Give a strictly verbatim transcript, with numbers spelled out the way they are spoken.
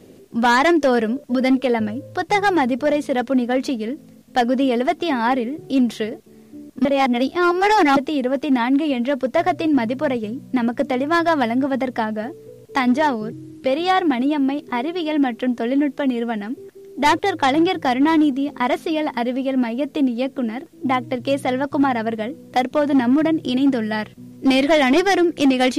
வாரந்தோறும் புதன்கிழமை புத்தக மதிப்புரை சிறப்பு நிகழ்ச்சியில் பகுதி எழுபத்தி ஆறில் இன்று அம்மனோராயிரத்தி இருபத்தி நான்கு என்ற புத்தகத்தின் மதிப்புரையை நமக்கு தெளிவாக வழங்குவதற்காக தஞ்சாவூர் பெரியார் மணியம்மை அறிவியல் மற்றும் தொழில்நுட்ப நிறுவனம் டாக்டர் கலைஞர் கருணாநிதி அரசியல் அறிவியல் மையத்தின் இயக்குனர் டாக்டர் கே செல்வகுமார் அவர்கள் தற்போது நம்முடன் இணைந்துள்ளார். நேர்கள் அனைவரும் இந்நிகழ்ச்சி